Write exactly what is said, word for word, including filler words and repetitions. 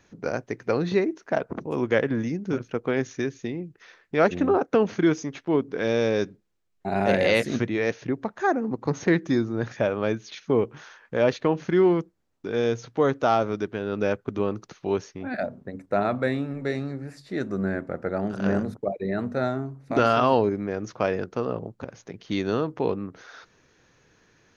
Dá, tem que dar um jeito, cara. Pô, lugar lindo pra conhecer, assim. E eu acho que não Sim. é tão frio assim, tipo, é, Ah, é é, é assim. frio, é frio pra caramba, com certeza, né, cara? Mas, tipo, eu acho que é um frio é, suportável, dependendo da época do ano que tu for, assim. É, tem que estar bem, bem vestido, né? Vai pegar uns menos Ah, quarenta, fácil. não, menos quarenta não, cara. Você tem que ir, não, pô.